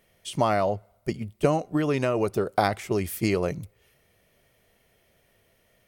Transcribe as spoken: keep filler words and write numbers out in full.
smile, but you don't really know what they're actually feeling.